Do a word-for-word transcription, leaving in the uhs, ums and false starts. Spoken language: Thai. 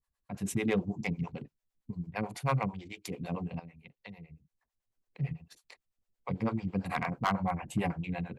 อาจจะซื้อ Audiobook อย่างเดียวไปเลย อืม ถ้า ถ้าเรามีที่เก็บแล้ว หรืออะไรอย่างเงี้ย เออ เออ มันก็มีปัญหาตามมาทีหลังนี่แหละ